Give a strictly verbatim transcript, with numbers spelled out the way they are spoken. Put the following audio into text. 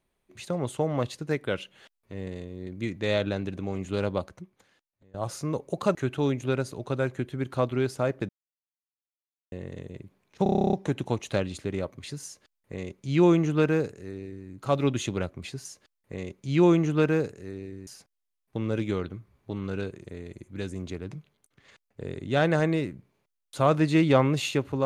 İşte ama son maçta tekrar e, bir değerlendirdim, oyunculara baktım. E, aslında o kadar kötü oyunculara, o kadar kötü bir kadroya sahip de e, çok kötü koç tercihleri yapmışız. E, iyi oyuncuları e, kadro dışı bırakmışız. E, iyi oyuncuları e, bunları gördüm. Bunları e, biraz inceledim. E, yani hani sadece yanlış yapılan